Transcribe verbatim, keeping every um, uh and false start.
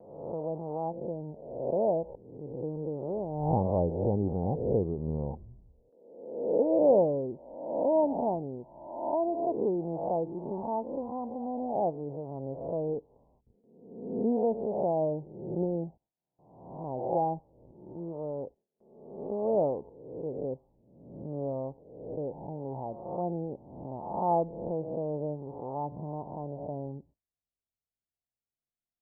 when you're watching it, I can't even have favorite meal. Eggs, and honey, and it's a greedy site. You can actually compliment everything on this plate. Needless to say, me, I guess we were thrilled with this meal. It only had twenty carbs per serving. If you're watching that kind of thing,